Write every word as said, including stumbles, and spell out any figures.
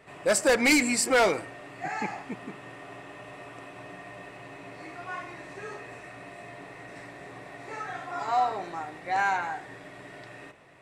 That's that meat he's smelling. Oh my God.